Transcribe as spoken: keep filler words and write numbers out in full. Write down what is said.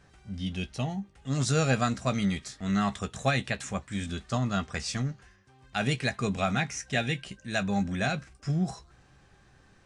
Dit de temps, onze heures vingt-trois minutes. On a entre trois et quatre fois plus de temps d'impression avec la Cobra Max qu'avec la Bambu Lab pour